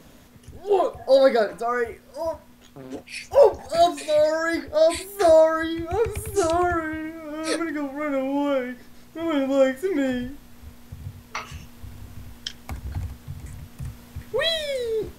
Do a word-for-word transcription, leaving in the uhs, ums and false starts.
Oh my god, sorry. Oh, oh I'm sorry. I'm sorry. I'm sorry. I'm gonna go run away. Nobody likes me. Whee!